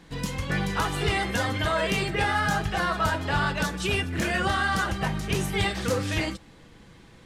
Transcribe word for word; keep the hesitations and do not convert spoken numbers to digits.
А вслед за мной, ребята, вода гомчит крылата, и снег шуршит.